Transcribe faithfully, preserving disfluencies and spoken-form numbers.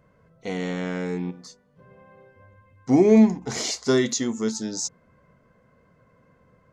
And boom, thirty-two versus